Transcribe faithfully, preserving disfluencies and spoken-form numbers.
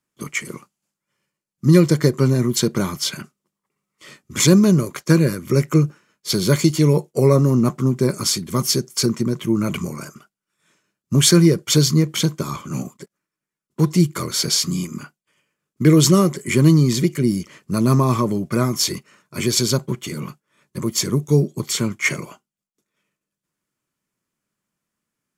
točil. Měl také plné ruce práce. Břemeno, které vlekl, se zachytilo o lano napnuté asi dvacet centimetrů nad molem. Musel je přes ně přetáhnout. Potýkal se s ním. Bylo znát, že není zvyklý na namáhavou práci a že se zapotil, neboť si rukou otřel čelo.